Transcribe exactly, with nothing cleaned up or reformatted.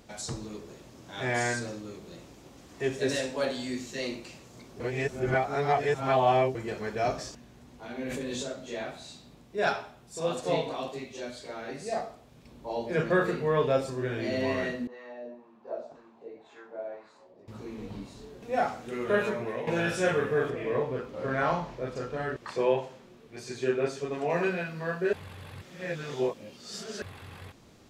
Absolutely. Absolutely. And, if and then what do you think? When it's, it's mellow, we get my ducks. I'm going to finish up Jeff's. Yeah. So let's I'll, take, I'll take Jeff's guys. Yeah. All In a perfect three. world, that's what we're going to do tomorrow. And then Dustin takes your guys to clean the geese. Yeah. Perfect world. And then it's never a perfect world, but for now, that's our target. So this is your list for the morning, and we're a bit. And then we'll